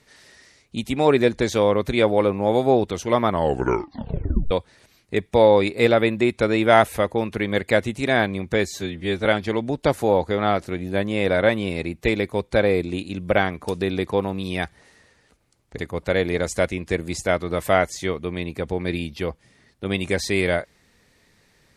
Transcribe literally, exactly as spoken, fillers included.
I timori del Tesoro, Tria vuole un nuovo voto sulla manovra. E poi è la vendetta dei Vaffa contro i mercati tiranni, un pezzo di Pietrangelo Buttafuoco e un altro di Daniela Ranieri, Tele Cottarelli, il branco dell'economia. Tele Cottarelli era stato intervistato da Fazio domenica pomeriggio, domenica sera.